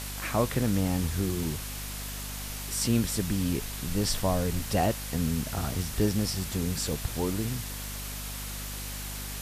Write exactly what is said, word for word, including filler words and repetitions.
how can a man who seems to be this far in debt and uh, his business is doing so poorly